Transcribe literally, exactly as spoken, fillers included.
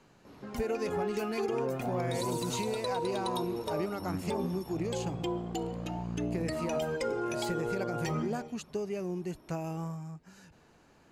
Pero de Juanillo el Negro, pues inclusive había, había una canción muy curiosa que decía, se decía la canción: la custodia ¿dónde está?